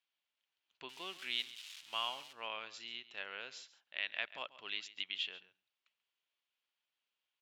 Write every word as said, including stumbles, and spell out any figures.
Punggol Green, Mount Rosie Terrace and Airport Police Division.